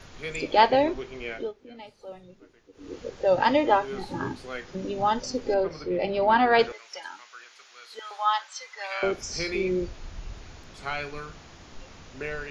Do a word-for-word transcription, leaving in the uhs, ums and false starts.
Together, you'll see a nice flowing movement. So under document map, you want to go to, and you want to write this down. You'll want to go to Tyler, Mary.